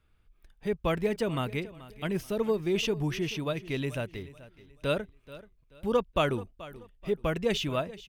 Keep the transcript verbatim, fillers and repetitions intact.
हे पडद्याच्या मागे आणि सर्व वेशभूषेशिवाय केले जाते, तर पुरप्पाडू हे पडद्याशिवाय